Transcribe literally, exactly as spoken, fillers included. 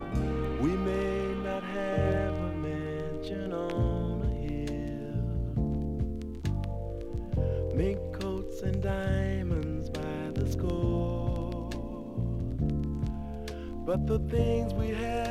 We may not have a mansion on a hill, mink coats and diamonds by the score, but the things we have